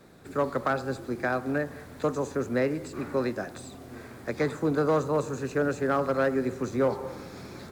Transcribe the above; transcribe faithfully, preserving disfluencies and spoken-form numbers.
Prou capaç d'explicar-ne tots els seus mèrits i qualitats. Aquells fundadors de l'Associació Nacional de Radiodifusió,